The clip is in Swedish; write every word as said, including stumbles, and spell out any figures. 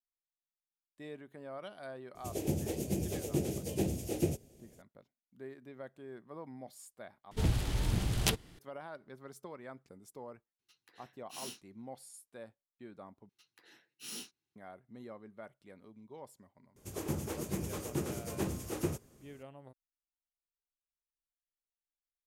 Det du kan göra är ju att till exempel. Det, det verkar ju, vadå måste? Alltid. Vet du vad det här, vet du vad det står egentligen? Det står att jag alltid måste bjuda han på pengar, men jag vill verkligen umgås med honom. Jag tycker att man bjuda honom